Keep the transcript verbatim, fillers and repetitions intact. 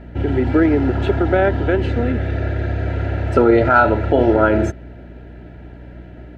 Gonna be bringing the chipper back eventually. So we have a pull line